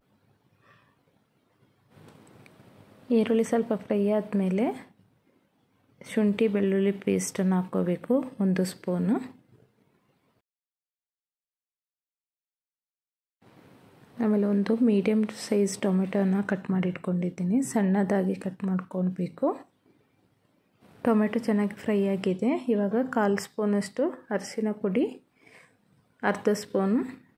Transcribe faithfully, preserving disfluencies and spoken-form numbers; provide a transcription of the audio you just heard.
ಈರುಳ್ಳಿ ಸ್ವಲ್ಪ ಫ್ರೈ ಆದಮೇಲೆ ಶುಂಠಿ ಬೆಳ್ಳುಳ್ಳಿ ಪೇಸ್ಟನ್ನು ಹಾಕ್ಕೋಬೇಕು, ಒಂದು ಸ್ಪೂನು. ಆಮೇಲೆ ಒಂದು ಮೀಡಿಯಮ್ ಸೈಜ್ ಟೊಮೆಟೊನ ಕಟ್ ಮಾಡಿ ಇಟ್ಕೊಂಡಿದ್ದೀನಿ, ಸಣ್ಣದಾಗಿ ಕಟ್ ಮಾಡ್ಕೊಳ್ಬೇಕು. ಟೊಮೆಟೊ ಚೆನ್ನಾಗಿ ಫ್ರೈ ಆಗಿದೆ. ಇವಾಗ ಕಾಲು ಸ್ಪೂನಷ್ಟು ಅರಿಶಿನ ಪುಡಿ, ಅರ್ಧ ಸ್ಪೂನು